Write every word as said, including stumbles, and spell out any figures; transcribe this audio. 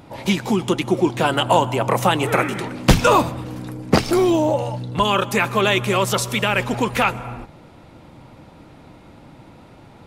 Il culto di Kukulkan odia profani e traditori. Morte a colei che osa sfidare Kukulkan!